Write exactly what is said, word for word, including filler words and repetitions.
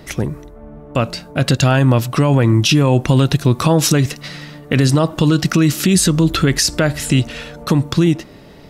But at a time of growing geopolitical conflict, it is not politically feasible to expect the complete